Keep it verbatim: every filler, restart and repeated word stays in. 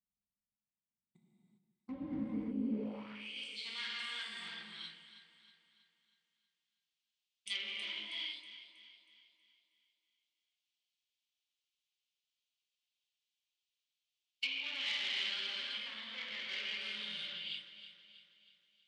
Se llama Sandman. ¿La viste? Es muy buena, pero honestamente me reí mucho.